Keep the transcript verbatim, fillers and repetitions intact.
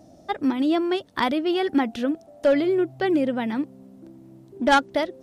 மணியம்மை அறிவியல் மற்றும் தொழில்நுட்ப நிறுவனம், டாக்டர்